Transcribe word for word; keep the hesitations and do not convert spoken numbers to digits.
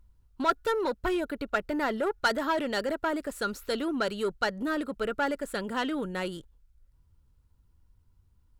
మొత్తం ముప్పై ఒకటి పట్టణాల్లో పదహారు నగరపాలక సంస్థలు మరియు పద్నాలుగు పురపాలక సంఘాలు ఉన్నాయి.